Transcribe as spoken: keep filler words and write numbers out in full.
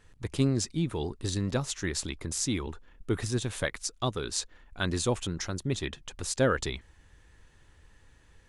The king's evil is industriously concealed because it affects others and is often transmitted to posterity.